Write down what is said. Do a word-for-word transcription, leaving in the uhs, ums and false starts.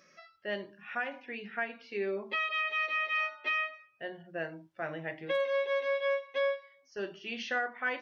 then high three, high two, and then finally high two. So G sharp, high